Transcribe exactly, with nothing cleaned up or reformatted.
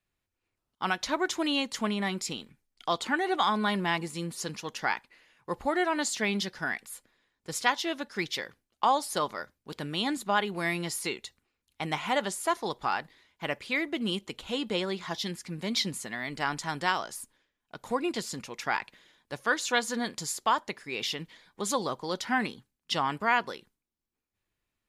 On October twenty-eighth, twenty nineteen, alternative online magazine Central Track reported on a strange occurrence: the statue of a creature, all silver, with a man's body wearing a suit, and the head of a cephalopod had appeared beneath the Kay Bailey Hutchins Convention Center in downtown Dallas. According to Central Track, the first resident to spot the creation was a local attorney, John Bradley.